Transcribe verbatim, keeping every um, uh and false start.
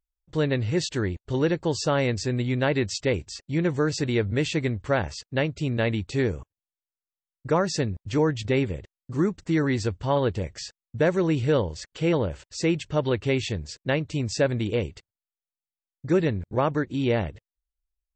and History, Political Science in the United States, University of Michigan Press, nineteen ninety-two. Garson, George David. Group Theories of Politics. Beverly Hills, Calif., Sage Publications, nineteen seventy-eight. Gooden, Robert E. ed.